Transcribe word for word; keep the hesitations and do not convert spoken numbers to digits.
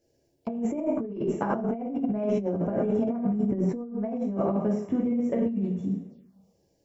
Exam grades are a valid measure, but they cannot be the sole measure of a student's ability.